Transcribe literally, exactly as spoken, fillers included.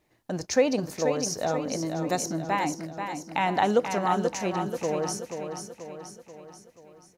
on the trading floors uh, in an investment bank, and I looked around the trading floors.